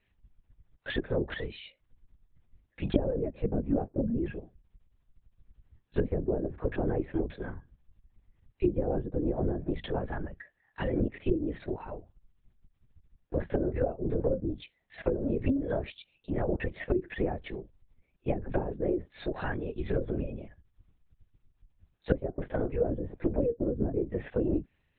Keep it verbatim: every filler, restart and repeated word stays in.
Krzyknął Krzyś. Widziałem, jak się bawiła w pobliżu. Zofia była zaskoczona i smutna. Wiedziała, że to nie ona zniszczyła zamek, ale nikt jej nie słuchał. Postanowiła udowodnić swoją niewinność i nauczyć swoich przyjaciół, jak ważne jest słuchanie i zrozumienie. Zofia postanowiła, że spróbuje porozmawiać ze swoimi